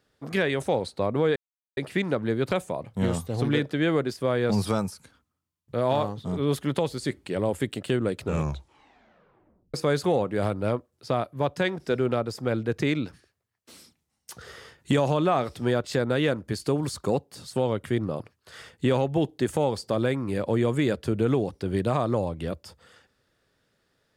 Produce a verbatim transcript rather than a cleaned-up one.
grej av Farsta. Det var ju, en kvinna blev ju träffad. Ja. Just det, som blev intervjuad i Sveriges... Hon svensk. Ja, ja. Då skulle ta sig cykel och fick en kula i knät. Ja. Sveriges Radio henne. Så här, vad tänkte du när det smällde till? Jag har lärt mig att känna igen pistolskott, svarar kvinnan. Jag har bott i Farsta länge och jag vet hur det låter vid det här laget.